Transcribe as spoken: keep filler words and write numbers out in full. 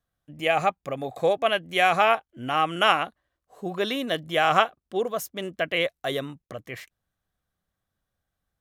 नद्याः प्रमुखोपनद्याः नाम्ना हुगलीनद्याः पूर्वस्मिन् तटे अयं प्रतिष्ठितः।